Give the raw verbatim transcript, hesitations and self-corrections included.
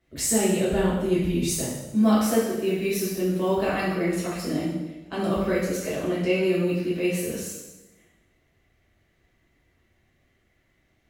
say about the abuse then? Mark said that the abuse has been vulgar, angry and threatening, and the operators get it on a daily and weekly basis.